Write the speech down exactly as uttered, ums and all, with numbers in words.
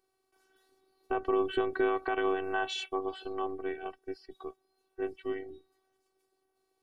La producción quedó a cargo de Nash bajo su nombre artístico The Dream.